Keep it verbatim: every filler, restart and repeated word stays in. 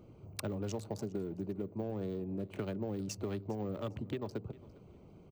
Alors l'Agence française de, de développement est naturellement et historiquement impliquée dans cette préparation.